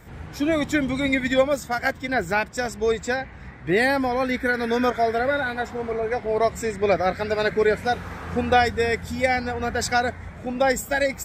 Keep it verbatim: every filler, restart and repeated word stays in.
Shuning uchun bugungi videomiz faqatgina zapchast bo'yicha bemalol ekranda nomer qoldiraman. Ana shu nomerlarga qo'ng'iroq qilsangiz bo'ladi. Arqanda mana ko'ryapsizlar, Hyundai, Kia, undan tashqari Hyundai Starex